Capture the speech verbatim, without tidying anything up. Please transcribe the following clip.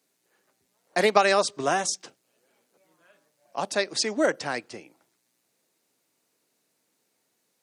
Anybody else blessed? I'll tell you, see, we're a tag team.